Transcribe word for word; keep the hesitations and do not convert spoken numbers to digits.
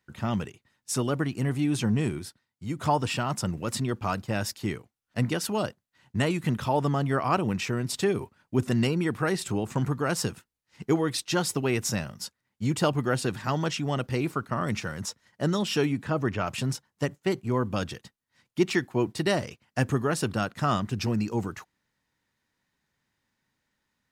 or comedy, celebrity interviews, or news, you call the shots on what's in your podcast queue. And guess what? Now you can call them on your auto insurance too with the Name Your Price tool from Progressive. It works just the way it sounds. You tell Progressive how much you want to pay for car insurance, and they'll show you coverage options that fit your budget. Get your quote today at progressive dot com to join the over